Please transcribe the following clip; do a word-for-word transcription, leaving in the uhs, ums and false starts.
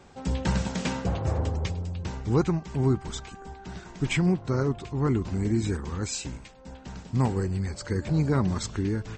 В этом выпуске: почему тают валютные резервы России? Новая немецкая книга о Москве